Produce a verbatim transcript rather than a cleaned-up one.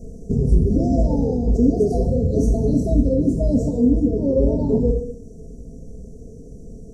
Esta, esta entrevista es a mil por hora.